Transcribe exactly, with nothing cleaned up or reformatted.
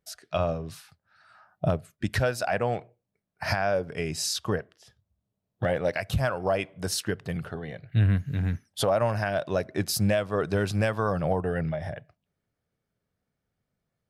of, of because I don't have a script, right? Like I can't write the script in Korean. Mm-hmm, mm-hmm. So I don't have, like, it's never, there's never an order in my head.